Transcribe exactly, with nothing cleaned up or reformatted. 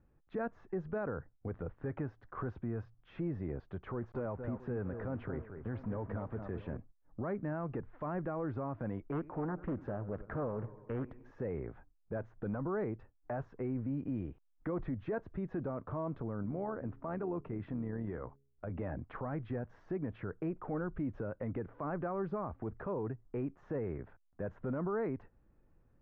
Jets is better. With the thickest, crispiest, cheesiest Detroit-style pizza in the country, there's no competition. Right now, get five dollars off any eight-corner pizza with code eight save. That's the number eight, S A V E. Go to jets pizza dot com to learn more and find a location near you. Again, try Jet's signature eight-corner pizza and get five dollars off with code eight save. That's the number eight,